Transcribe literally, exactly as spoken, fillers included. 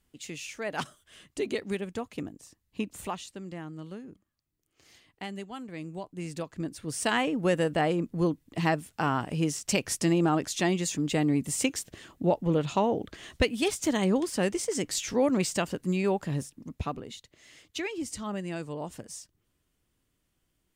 his shredder to get rid of documents. He'd flush them down the loo. And they're wondering what these documents will say, whether they will have uh, his text and email exchanges from January the sixth. What will it hold? But yesterday also, this is extraordinary stuff that the New Yorker has published. During his time in the Oval Office,